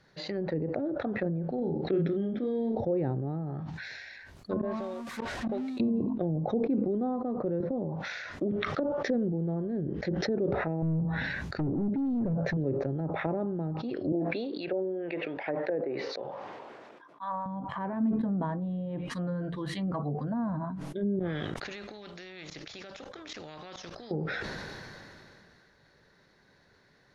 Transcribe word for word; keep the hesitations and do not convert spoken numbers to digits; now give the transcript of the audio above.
날씨는 되게 따뜻한 편이고 그리고 눈도 거의 안 와. 그래서 거기 어 거기 문화가 그래서 옷 같은 문화는 대체로 다 그 우비 같은 거 있잖아. 바람막이, 우비 이런 게 좀 발달돼 있어. 아, 바람이 좀 많이 부는 도시인가 보구나. 음 그리고 늘 이제 비가 조금씩 와가지고